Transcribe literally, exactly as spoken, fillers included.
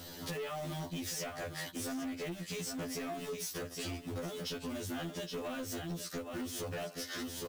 Реално и всякак. За манекенки специални отстъпки. Брончето не знаете, че това е запуска плюс обяд.